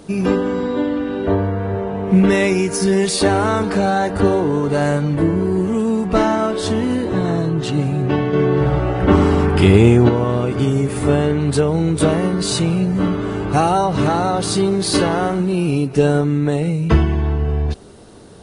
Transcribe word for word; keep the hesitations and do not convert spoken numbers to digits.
每一次想开口，但不如保持安静。给我一分钟专心，好好欣赏你的美。